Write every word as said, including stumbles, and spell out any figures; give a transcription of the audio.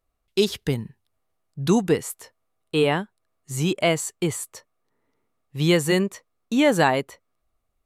Ich bin. Du bist. Er, sie, es ist. Wir sind. Ihr seid.